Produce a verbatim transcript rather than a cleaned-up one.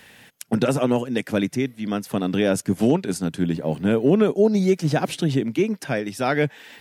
Und das auch noch in der Qualität, wie man es von Andreas gewohnt ist natürlich auch, ne? Ohne, ohne jegliche Abstriche. Im Gegenteil, ich sage,